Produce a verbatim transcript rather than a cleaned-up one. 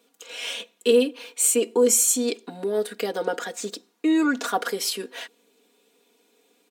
Et c'est aussi, moi en tout cas dans ma pratique, ultra précieux.